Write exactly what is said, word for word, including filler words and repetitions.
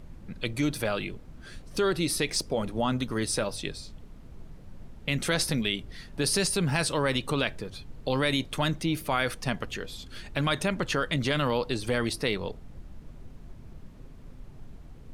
a good value, thirty-six point one degrees Celsius. Interestingly, the system has already collected already twenty-five temperatures, and my temperature in general is very stable.